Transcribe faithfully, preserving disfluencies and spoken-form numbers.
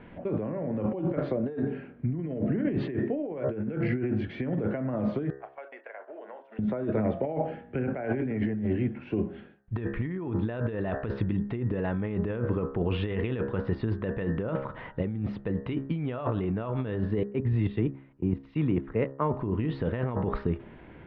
On n'a pas le personnel, nous non plus, et c'est pas de notre juridiction de commencer à faire des travaux au nom du ministère des Transports, préparer l'ingénierie, tout ça. De plus, au-delà de la possibilité de la main-d'œuvre pour gérer le processus d'appel d'offres, la municipalité ignore les normes exigées et si les frais encourus seraient remboursés.